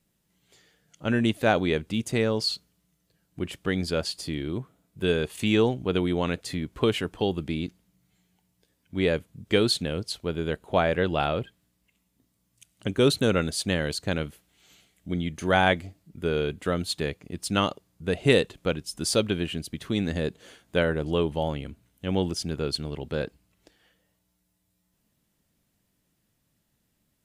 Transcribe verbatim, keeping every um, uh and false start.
Underneath that, we have details, which brings us to the feel, whether we want it to push or pull the beat. We have ghost notes, whether they're quiet or loud. A ghost note on a snare is kind of when you drag the drumstick, it's not the hit, but it's the subdivisions between the hit that are at a low volume. And we'll listen to those in a little bit.